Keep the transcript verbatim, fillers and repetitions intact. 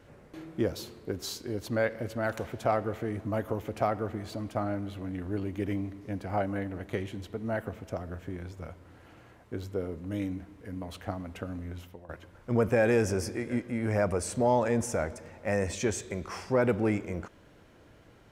Yes, it's, it's, ma it's macro photography, micro photography sometimes when you're really getting into high magnifications, but macro photography is the, is the main and most common term used for it. And what that is, is you, you have a small insect and it's just incredibly, incredibly